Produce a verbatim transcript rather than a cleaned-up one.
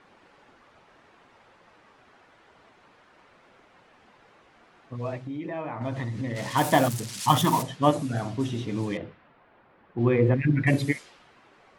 هو تقيل أوي عامةً إن حتى لو عشرة أشخاص ما يعرفوش يشيلوه يعني، وزمان ما كانش في